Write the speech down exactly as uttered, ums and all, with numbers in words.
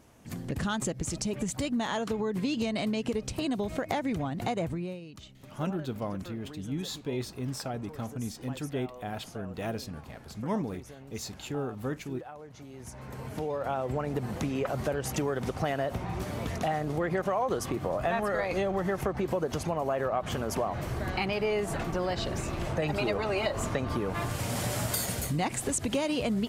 The concept is to take the stigma out of the word vegan and make it attainable for everyone at every age. Hundreds of volunteers to use space inside the company's Intergate Ashburn data center campus, normally a secure, virtually... allergies for uh, wanting to be a better steward of the planet. And we're here for all those people. And That's we're, great. You know, we're here for people that just want a lighter option as well. And it is delicious. Thank you. I mean, you. It really is. Thank you. Next, the spaghetti and